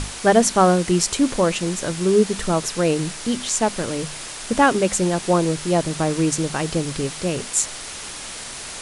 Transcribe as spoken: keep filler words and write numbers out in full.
Let us follow these two portions of Louis the twelfth's reign, each separately, without mixing up one with the other by reason of identity of dates.